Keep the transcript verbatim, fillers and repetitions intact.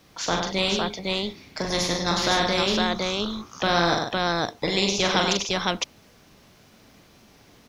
Saturday, Saturday, because this is not Saturday, Saturday, but but at least you'll have, at least you'll have.